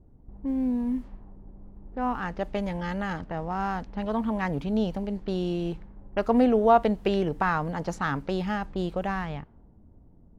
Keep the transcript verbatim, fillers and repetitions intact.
อืมก็อาจจะเป็นอย่างงั้นน่ะแต่ว่าฉันก็ต้องทำงานอยู่ที่นี่ต้องเป็นปีแล้วก็ไม่รู้ว่าเป็นปีหรือเปล่ามันอาจจะสามปีห้าปีก็ได้อะ